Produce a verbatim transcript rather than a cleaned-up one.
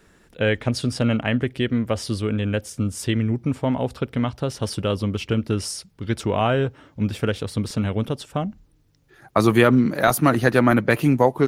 Äh, kannst du uns dann einen Einblick geben, was du so in den letzten zehn Minuten vorm Auftritt gemacht hast? Hast du da so ein bestimmtes Ritual, um dich vielleicht auch so ein bisschen herunterzufahren? Also wir haben erstmal, ich hatte ja meine Backing Vocals